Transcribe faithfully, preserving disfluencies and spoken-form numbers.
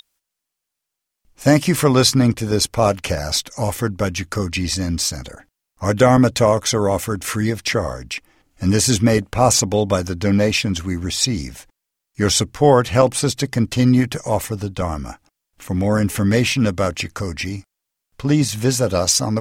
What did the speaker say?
Thank you for listening to this podcast offered by Jikoji Zen Center. Our Dharma talks are offered free of charge, and this is made possible by the donations we receive. Your support helps us to continue to offer the Dharma. For more information about Jikoji, please visit us on the